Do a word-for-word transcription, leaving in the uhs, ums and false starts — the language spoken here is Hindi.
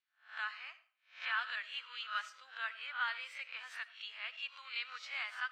है। क्या गढ़ी हुई वस्तु गढ़ने वाले से कह सकती है कि तूने मुझे ऐसा